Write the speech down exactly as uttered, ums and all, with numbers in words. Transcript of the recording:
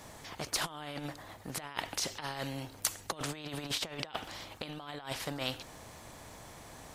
a time that um, God really, really showed up in my life for me.